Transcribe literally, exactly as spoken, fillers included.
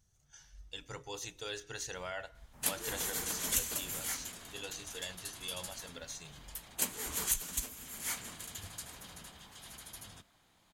El propósito es preservar muestras representativas de los diferentes biomas en Brasil.